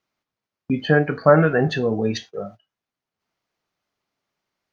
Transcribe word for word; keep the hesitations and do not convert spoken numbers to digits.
He turned the planet into a waste ground.